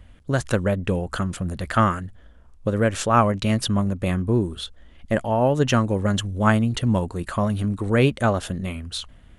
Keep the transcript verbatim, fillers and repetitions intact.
Let the red dole come from the Deccan, or the red flower dance among the bamboos, and all the jungle runs whining to Mowgli, calling him great elephant names.